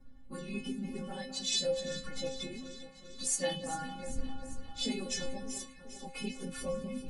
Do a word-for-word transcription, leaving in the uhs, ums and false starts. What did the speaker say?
Will you give me the right to shelter and protect you? To stand by you, share your troubles, or keep them from you?